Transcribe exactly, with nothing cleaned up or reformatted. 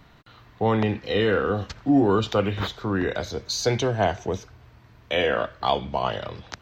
Born in Ayr, Ure started his career as a centre-half with Ayr Albion.